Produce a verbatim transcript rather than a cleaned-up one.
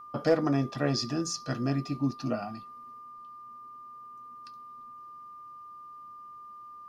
La Permanent Residence per meriti culturali.